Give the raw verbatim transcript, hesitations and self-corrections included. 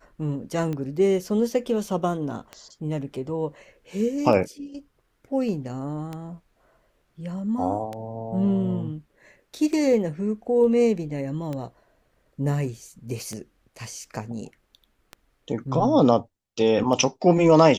うん、ジャングルで、その先はサバンナになるけど、平はい。地っぽいな。あ山、うあ。ん、綺麗な風光明媚な山はないです。確かに。で、ガーうん。ナって、まあ、直行便はない